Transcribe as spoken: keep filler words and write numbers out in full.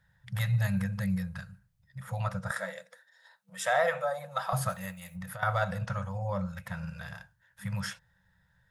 جدا جدا جدا، يعني فوق ما تتخيل. مش عارف بقى ايه اللي حصل، يعني الدفاع بقى الانتر اللي هو اللي كان فيه مشكلة.